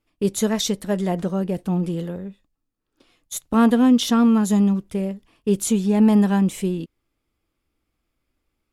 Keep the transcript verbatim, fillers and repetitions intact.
et tu rachèteras de la drogue à ton dealer. Tu te prendras une chambre dans un hôtel et tu y amèneras une fille.